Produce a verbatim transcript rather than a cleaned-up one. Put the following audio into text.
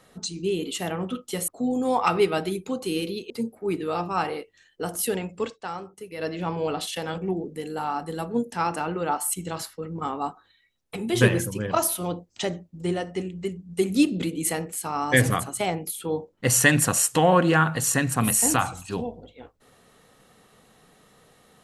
veri, cioè erano tutti, ciascuno aveva dei poteri in cui doveva fare l'azione importante, che era diciamo la scena clou della, della puntata, allora si trasformava. E invece Vero, questi qua vero. sono cioè, della- del- del- degli ibridi senza, senza Esatto. senso E senza storia e senza e senza messaggio. storia.